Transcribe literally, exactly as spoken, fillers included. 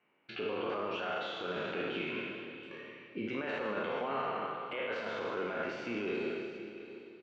στο χρόνο σας το εκείνο. Οι τιμές των μετοχών έπεσαν στο χρηματιστήριο